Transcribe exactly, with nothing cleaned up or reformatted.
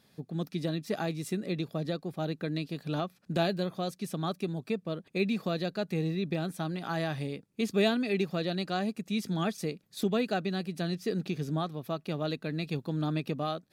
हुकूमत की जानिब से आई जी सिंध ए डी ख्वाजा को फारिग करने के खिलाफ दायर दरख्वास्त की समाअत के मौके पर ए डी ख्वाजा का तहरीरी बयान सामने आया है। इस बयान में ए डी ख्वाजा ने कहा है कि तीस मार्च से सूबाई काबीना की जानिब से उनकी खिदमत वफाक के हवाले करने के हुक्मनामे के बाद